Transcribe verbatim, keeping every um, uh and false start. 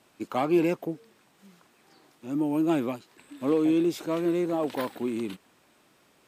Ikagi leko. E mo ngai vai. Alo ele skagi le ga uka ku i.